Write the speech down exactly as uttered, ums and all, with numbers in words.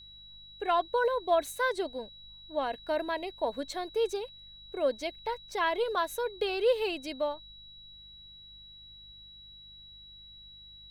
ପ୍ରବଳ ବର୍ଷା ଯୋଗୁଁ ୱାର୍କର୍‌ମାନେ କହୁଛନ୍ତି ଯେ ପ୍ରୋଜେକ୍ଟଟା ଚାରି ମାସ ଡେରି ହେଇଯିବ ।